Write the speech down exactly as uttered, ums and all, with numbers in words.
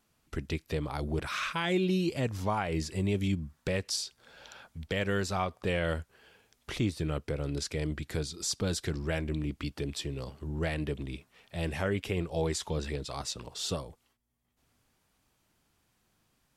predict them. I would highly advise any of you bets, bettors out there, please do not bet on this game because Spurs could randomly beat them two nil. Randomly. And Harry Kane always scores against Arsenal. So,